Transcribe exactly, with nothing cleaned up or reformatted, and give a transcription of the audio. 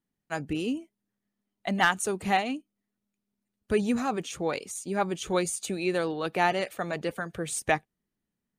to be, and that's okay. But you have a choice. You have a choice to either look at it from a different perspective